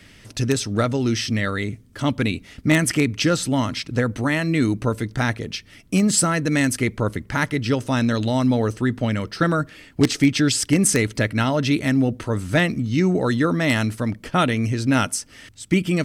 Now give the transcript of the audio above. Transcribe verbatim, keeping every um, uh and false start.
to this revolutionary company. Manscaped just launched their brand new Perfect Package. Inside the Manscaped Perfect Package, you'll find their Lawnmower three point oh trimmer, which features skin-safe technology and will prevent you or your man from cutting his nuts. Speaking of